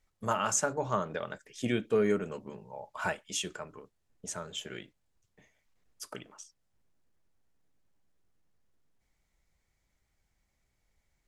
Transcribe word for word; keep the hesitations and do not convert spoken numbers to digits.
まあ朝ごはんではなくて昼と夜の分を、はい、いっしゅうかんぶんに、さん種類作ります。